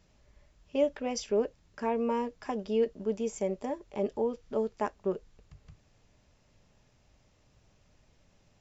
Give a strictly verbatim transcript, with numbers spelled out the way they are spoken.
Hillcrest Road Karma Kagyud Buddhist Centre and Old Toh Tuck Road